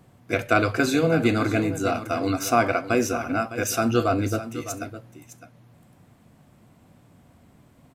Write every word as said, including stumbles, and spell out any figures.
Per tale occasione viene organizzata una sagra paesana per San Giovanni Battista.